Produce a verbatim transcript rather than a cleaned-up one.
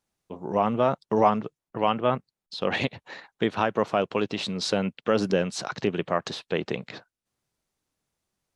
Rwanda, Rwanda, Rwanda, sorry, with high-profile politicians and presidents actively participating.